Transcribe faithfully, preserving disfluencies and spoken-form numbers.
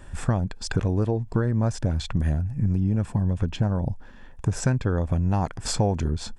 Front stood a little gray-mustached man in the uniform of a general, the center of a knot of soldiers.